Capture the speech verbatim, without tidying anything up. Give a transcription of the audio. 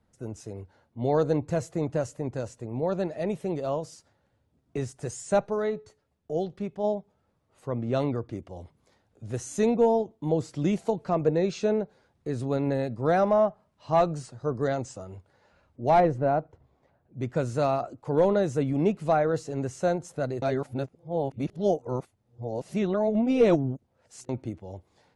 distancing, more than testing, testing, testing, more than anything else, is to separate old people from younger people. The single most lethal combination is when uh, grandma hugs her grandson. Why is that? Because uh, corona is a unique virus in the sense that it people.